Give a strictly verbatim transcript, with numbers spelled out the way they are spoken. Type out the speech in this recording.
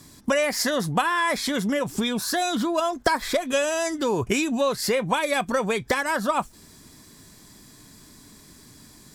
Preços baixos, meu filho. São João tá chegando e você vai aproveitar as ofertas.